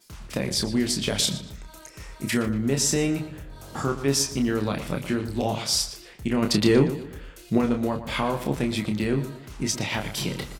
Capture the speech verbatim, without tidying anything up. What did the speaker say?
Okay, it's a weird suggestion. If you're missing purpose in your life, like you're lost, you don't know what to do, one of the more powerful things you can do is to have a kid.